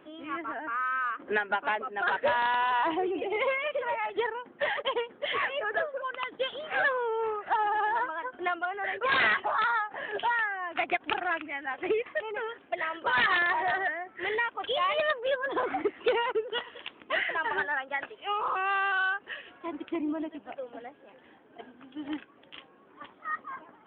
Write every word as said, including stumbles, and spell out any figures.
Napaka. Napaka. Napaka. Ajar. Udah muna siya ilo. Penambangan orang Jawa. Gajak perang ya nanti. Penambangan. Menakutkan. Ini lebih menakutkan. Penambangan orang cantik. Cantik dari mana coba? Tuh manasnya.